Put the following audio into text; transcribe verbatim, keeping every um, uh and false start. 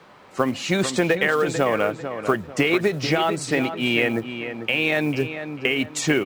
From Houston, From Houston to, Arizona, to Arizona for David, for David Johnson, Johnson, Ian, and, and a two.